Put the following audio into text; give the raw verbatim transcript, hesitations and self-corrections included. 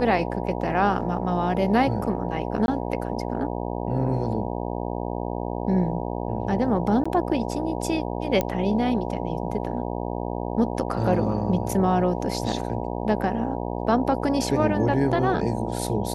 ぐらいかけたら、まあ、回れなくもないかなって感じかな。なるほど。うん。あ、でも万博いちにちで足りないみたいな言ってたな。もっとかかるわ、みっつ回ろうとしたら。だから、万博に絞るんだったら、